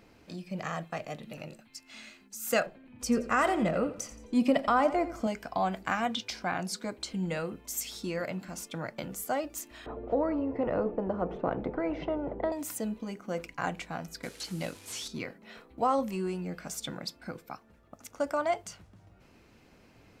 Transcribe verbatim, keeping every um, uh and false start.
you can add by editing a note. So to add a note, you can either click on Add Transcript to Notes here in Customer Insights, or you can open the HubSpot integration and simply click Add Transcript to Notes here while viewing your customer's profile. Let's click on it.